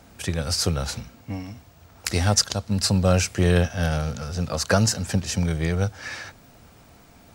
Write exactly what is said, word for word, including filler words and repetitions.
fliegen zu lassen. Mhm. Die Herzklappen zum Beispiel äh, sind aus ganz empfindlichem Gewebe.